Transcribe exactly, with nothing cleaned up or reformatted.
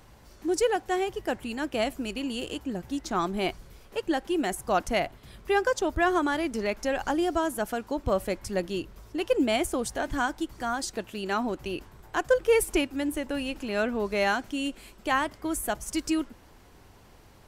मुझे लगता है कि कटरीना कैफ मेरे लिए एक लकी चार्म है, एक लकी मैस्कॉट है। प्रियंका चोपड़ा हमारे डायरेक्टर अली अब्बास जफर को परफेक्ट लगी, लेकिन मैं सोचता था कि काश कटरीना होती। अतुल के स्टेटमेंट से तो ये क्लियर हो गया कि कैट को सब्स्टिट्यूट